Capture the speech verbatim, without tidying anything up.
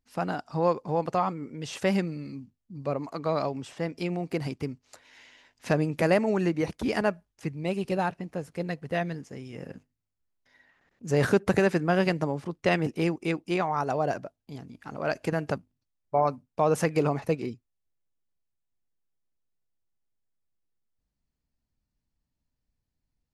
فانا هو هو طبعا مش فاهم برمجه او مش فاهم ايه ممكن هيتم. فمن كلامه واللي بيحكيه انا في دماغي كده، عارف انت كأنك بتعمل زي زي خطه كده في دماغك، انت المفروض تعمل ايه وايه وايه، وعلى ورق بقى، يعني على ورق كده انت بقعد بقعد اسجل هو محتاج ايه.